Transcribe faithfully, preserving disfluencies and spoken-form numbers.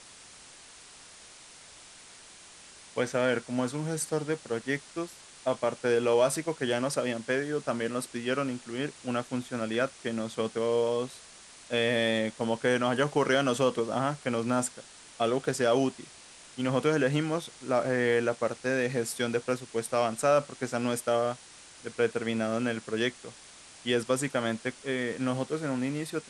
Pues a ver, como es un gestor de proyectos, aparte de lo básico que ya nos habían pedido, también nos pidieron incluir una funcionalidad que nosotros, eh, como que nos haya ocurrido a nosotros, ajá, que nos nazca, algo que sea útil. Y nosotros elegimos la, eh, la parte de gestión de presupuesto avanzada porque esa no estaba de- predeterminado en el proyecto. Y es básicamente, eh, nosotros en un inicio